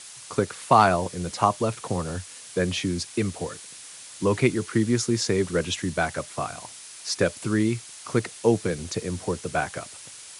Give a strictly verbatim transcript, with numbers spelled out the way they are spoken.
Click File in the top left corner, then choose Import. Locate your previously saved registry backup file. Step three, click Open to import the backup.